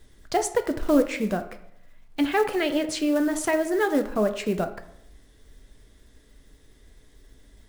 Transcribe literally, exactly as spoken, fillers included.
Just like a poetry book. And how can I answer you unless I was another poetry book?